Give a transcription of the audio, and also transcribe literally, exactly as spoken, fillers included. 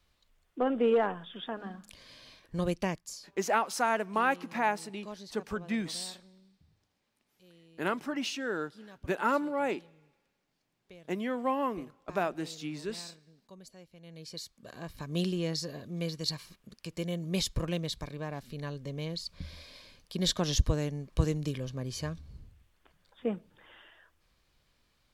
Bon dia, Susana. Novetats. Is outside of my capacity to produce. And I'm pretty sure that I'm right and you're wrong about this, Jesus. Com està defendent aquestes famílies més desaf... que tenen més problemes per arribar a final de mes. Quines coses poden, podem dir-los, Marisa? Sí.